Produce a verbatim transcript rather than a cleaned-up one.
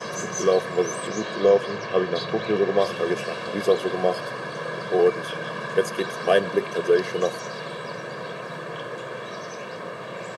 Ist gut gelaufen, was ist zu gut gelaufen? Habe ich nach Tokio so gemacht, habe ich jetzt nach Paris auch so gemacht. Und jetzt geht mein Blick tatsächlich schon nach